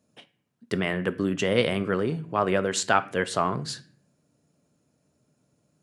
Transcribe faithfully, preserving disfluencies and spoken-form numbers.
demanded a blue jay angrily while the others stopped their songs.